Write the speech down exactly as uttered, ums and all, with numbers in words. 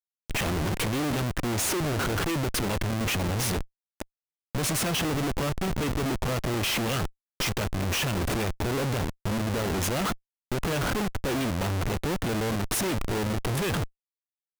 שאנו מכירים גם כיסוד הכרחי בצורת הממשל הזו. בסיסה של הדמוקרטיה ודמוקרטיה ישירה, שיטת ממשל לפיה כל אדם המוגדר אזרח לוקח חלק פעיל בהחלטות ללא נציג או מתווך,